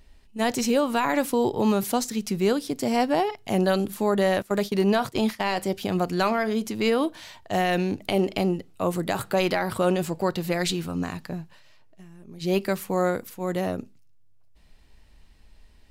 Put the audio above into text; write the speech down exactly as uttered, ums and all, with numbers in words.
Nou, het is heel waardevol om een vast ritueeltje te hebben. En dan voor de, voordat je de nacht ingaat, heb je een wat langer ritueel. Um, en, en overdag kan je daar gewoon een verkorte versie van maken. Uh, maar zeker voor, voor de